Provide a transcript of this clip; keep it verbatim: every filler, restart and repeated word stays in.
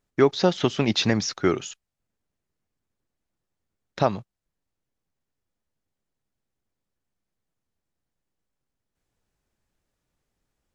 Yoksa sosun içine mi sıkıyoruz? Tamam.